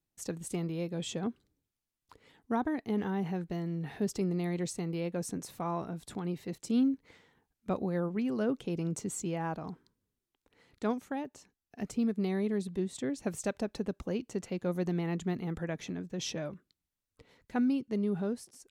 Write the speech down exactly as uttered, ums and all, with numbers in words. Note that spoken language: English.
of the San Diego show. Robert and I have been hosting the Narrator San Diego since fall of twenty fifteen, but we're relocating to Seattle. Don't fret, a team of Narrators boosters have stepped up to the plate to take over the management and production of the show. Come meet the new hosts,